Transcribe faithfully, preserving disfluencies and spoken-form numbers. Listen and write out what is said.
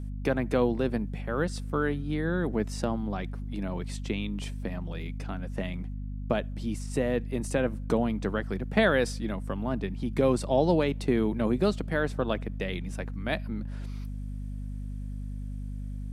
gonna go live in Paris for a year with some, like, you know, exchange family kind of thing. But he said instead of going directly to Paris, you know, from London, he goes all the way to, no, he goes to Paris for like a day. And he's like,